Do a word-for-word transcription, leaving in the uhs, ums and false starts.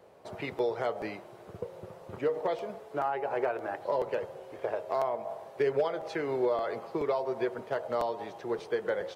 People have the. Do you have a question? No, I got, I got it, Max. Oh, okay. Go ahead. Um, they wanted to uh, include all the different technologies to which they've been exposed.